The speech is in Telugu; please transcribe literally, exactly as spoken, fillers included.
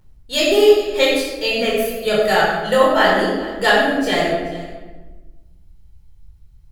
ఏ డి హెచ్ ఇండెక్స్ యొక్క లోపాన్ని గమనించారు.